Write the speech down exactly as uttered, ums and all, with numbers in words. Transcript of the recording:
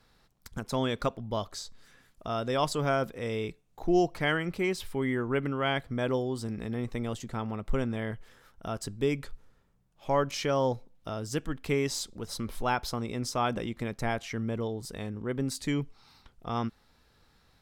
That's only a couple bucks. Uh, they also have a cool carrying case for your ribbon rack, medals, and, and anything else you kind of want to put in there. Uh, it's a big hard shell uh, zippered case with some flaps on the inside that you can attach your medals and ribbons to. Um,